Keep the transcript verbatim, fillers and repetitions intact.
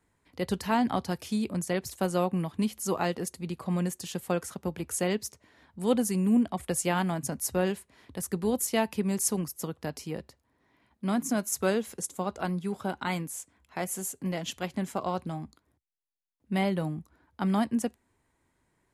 der totalen Autarkie und Selbstversorgung noch nicht so alt ist wie die kommunistische Volksrepublik selbst, wurde sie nun auf das Jahr neunzehnhundertzwölf, das Geburtsjahr Kim Il-sungs, zurückdatiert. neunzehnhundertzwölf ist fortan Juche eins, heißt es in der entsprechenden Verordnung. Meldung: Am neunten September